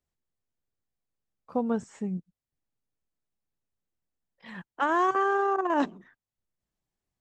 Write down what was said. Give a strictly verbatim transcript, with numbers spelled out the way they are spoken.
Como assim? Ah!